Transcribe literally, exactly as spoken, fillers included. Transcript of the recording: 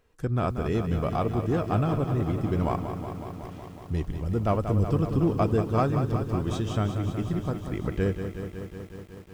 කරන අතරේ මෙව අර්බුදය අනාවරණය වී තිබෙනවා. මේ පිළිබඳ නවතම තොරතුරු අද කාලීන තොරතුරු විශේෂාංගික ඉදිරිපත් කිරීමට